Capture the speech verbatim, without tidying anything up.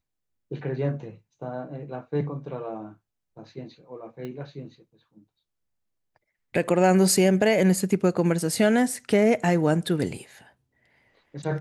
el creyente, está eh, la fe contra la, la ciencia, o la fe y la ciencia pues juntos. Recordando siempre en este tipo de conversaciones que I want to believe. Exacto.